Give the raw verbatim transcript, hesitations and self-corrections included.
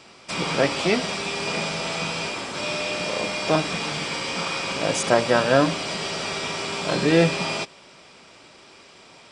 Aqui. Opa. Astaga. Allez.